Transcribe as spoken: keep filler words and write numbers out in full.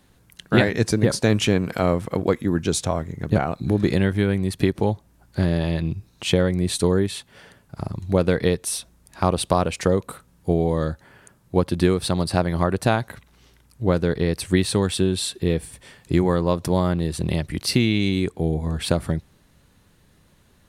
right? Yeah. It's an yep. extension of, of what you were just talking about. Yep. We'll be interviewing these people and sharing these stories, um, whether it's how to spot a stroke or what to do if someone's having a heart attack, whether it's resources if you or a loved one is an amputee or suffering